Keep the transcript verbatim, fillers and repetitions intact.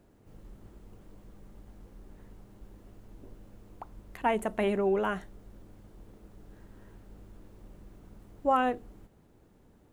ใครจะไปรู้ล่ะว่า